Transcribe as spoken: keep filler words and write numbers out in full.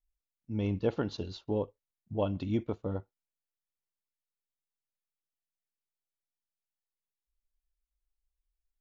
main differences. What one do you prefer?